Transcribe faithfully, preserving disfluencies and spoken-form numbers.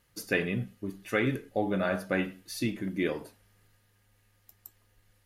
Sustaining with trade organized by Seeker Guild.